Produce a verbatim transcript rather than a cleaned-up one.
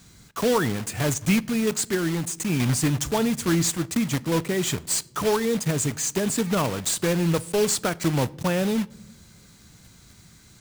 Corient has deeply experienced teams in twenty-three strategic locations. Corient has extensive knowledge spanning the full spectrum of planning,